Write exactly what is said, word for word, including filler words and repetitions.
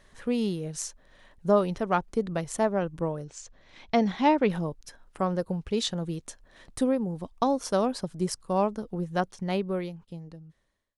three years, though interrupted by several broils, and Henry hoped, from the completion of it, to remove all source of discord with that neighbouring kingdom.